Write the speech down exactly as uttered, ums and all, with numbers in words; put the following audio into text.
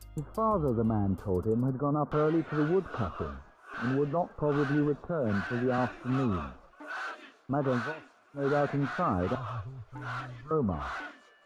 His father, the man told him, had gone up early to the wood cutting, and would not probably return till the afternoon. Madame Voss, no doubt inside, Roma.